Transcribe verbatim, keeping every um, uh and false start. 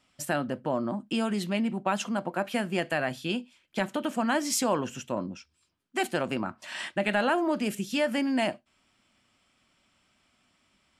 αισθάνονται πόνο ή ορισμένοι που πάσχουν από κάποια διαταραχή και αυτό το φωνάζει σε όλους τους τόνους. Δεύτερο βήμα. Να καταλάβουμε ότι η ευτυχία δεν είναι